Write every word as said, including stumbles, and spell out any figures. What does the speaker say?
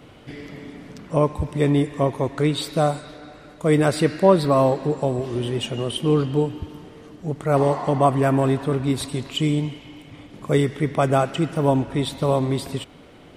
okupljeni oko Krista koji nas je pozvao u ovu uzvišenu službu, upravo obavljamo liturgijski čin koji pripada čitavom Kristovom mističnom